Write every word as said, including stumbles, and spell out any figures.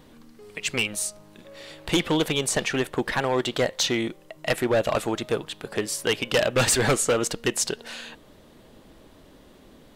which means people living in central Liverpool can already get to everywhere that I've already built, because they could get a Merseyrail service to Bidston.